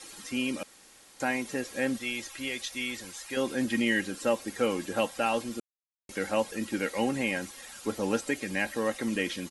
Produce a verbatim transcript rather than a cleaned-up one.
A team of scientists, M Ds, P H Ds, and skilled engineers at Self Decode to help thousands of people take their health into their own hands with holistic and natural recommendations